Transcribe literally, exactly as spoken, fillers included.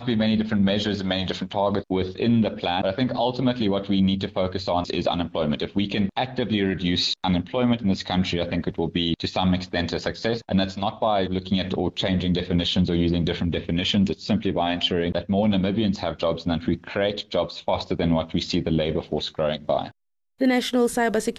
be many different measures and many different targets within the plan. But I think ultimately what we need to focus on is unemployment. If we can actively reduce unemployment in this country, I think it will be to some extent a success. And that's not by looking at or changing definitions or using different definitions. It's simply by ensuring that more Namibians have jobs and that we create jobs faster than what we see the labour force growing by. The National Cybersecurity